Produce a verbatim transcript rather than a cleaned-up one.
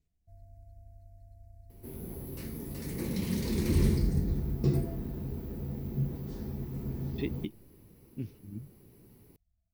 Sí, y- ujú.